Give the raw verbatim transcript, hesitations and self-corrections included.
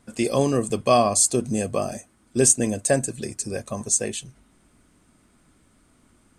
The owner of the bar stood nearby, listening attentively to their conversation.